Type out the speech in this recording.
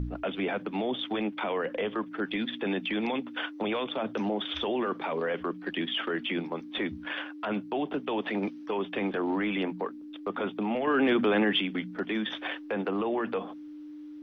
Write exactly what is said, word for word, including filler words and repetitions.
as we had the most wind power ever produced in a June month, and we also had the most solar power ever produced for a June month too. And both of those, thing, those things are really important, because the more renewable energy we produce, then the lower the